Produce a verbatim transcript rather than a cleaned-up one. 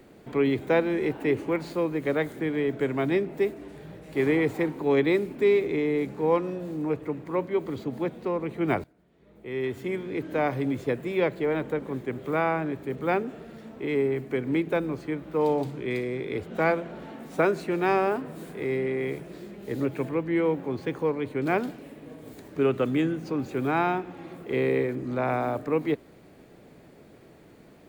Proyectar este esfuerzo de carácter eh, permanente que debe ser coherente eh, con nuestro propio presupuesto regional. Es decir, estas iniciativas que van a estar contempladas en este plan eh, permitan, ¿no es cierto?, eh, estar sancionadas eh, en nuestro propio Consejo Regional, pero también sancionadas en la propia